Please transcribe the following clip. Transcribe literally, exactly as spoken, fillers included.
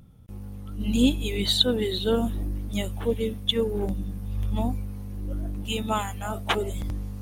ni ibisubizo nyakuri by ubuntu bw imana kuri